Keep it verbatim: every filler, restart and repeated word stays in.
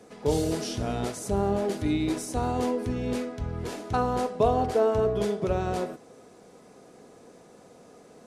Concha, salve, salve, a bota do bravo.